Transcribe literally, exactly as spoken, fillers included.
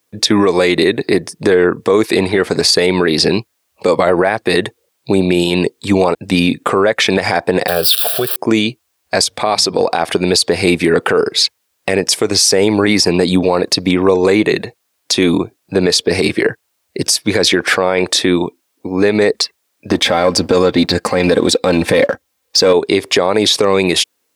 to related. It, they're both in here for the same reason. But by rapid, we mean you want the correction to happen as quickly as possible after the misbehavior occurs. And it's for the same reason that you want it to be related to the misbehavior. It's because you're trying to limit the child's ability to claim that it was unfair. So if Johnny's throwing his